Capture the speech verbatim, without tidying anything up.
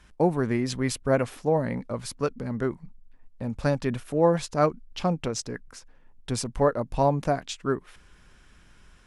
Over these we spread a flooring of split bamboo, and planted four stout chanta sticks to support a palm-thatched roof.